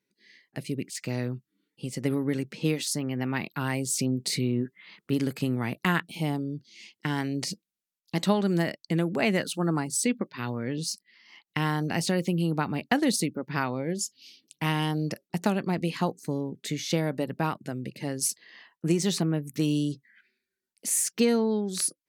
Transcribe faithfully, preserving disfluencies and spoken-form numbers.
a few weeks ago. He said they were really piercing and then my eyes seemed to be looking right at him. And I told him that in a way that's one of my superpowers. And I started thinking about my other superpowers, and I thought it might be helpful to share a bit about them because these are some of the skills